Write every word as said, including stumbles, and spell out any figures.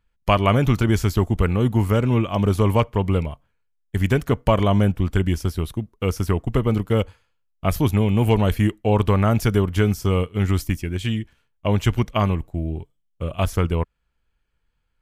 Parlamentul trebuie să se ocupe. Noi, guvernul, am rezolvat problema. Evident că Parlamentul trebuie să se, oscup, să se ocupe pentru că, am spus, nu, nu vor mai fi ordonanțe de urgență în justiție, deși au început anul cu uh, astfel de ordonanțe.